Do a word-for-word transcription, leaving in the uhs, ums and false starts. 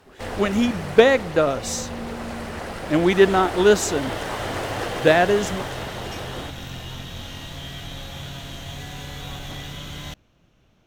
When He begged us and we did not listen, that is